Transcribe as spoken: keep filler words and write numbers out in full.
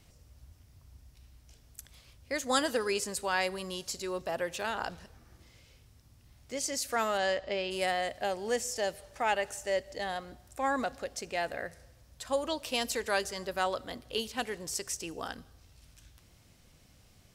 Here's one of the reasons why we need to do a better job. This is from a, a, a list of products that um, pharma put together. Total cancer drugs in development, eight hundred sixty-one.